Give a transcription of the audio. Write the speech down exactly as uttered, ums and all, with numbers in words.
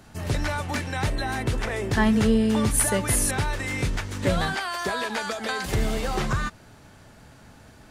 ninety-six. Dana.